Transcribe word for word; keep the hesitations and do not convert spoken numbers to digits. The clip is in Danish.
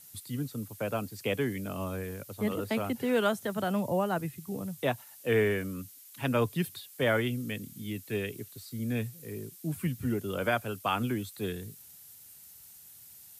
Stevenson, forfatteren til Skatteøen og, øh, og sådan ja, noget. Ja, det er rigtigt. Så, det er jo også derfor, der er nogle overlap i figurerne. Ja, øh, han var jo gift, Barry, men i et øh, efter sigende øh, ufuldbyrdet, og i hvert fald barnløst øh,